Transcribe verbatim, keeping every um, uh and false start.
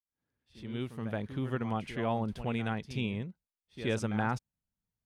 She moved from Vancouver to Montreal in twenty nineteen. She has a master's